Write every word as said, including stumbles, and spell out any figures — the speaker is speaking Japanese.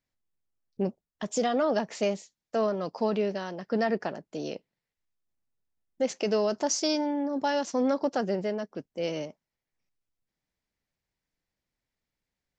むあちらの学生との交流がなくなるからっていう。ですけど、私の場合はそんなことは全然なくて、